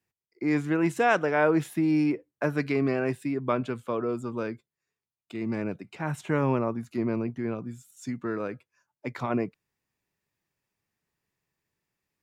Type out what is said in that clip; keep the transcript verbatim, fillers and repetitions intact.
is really sad. Like, I always see, as a gay man, I see a bunch of photos of, like, gay men at the Castro and all these gay men, like, doing all these super, like, iconic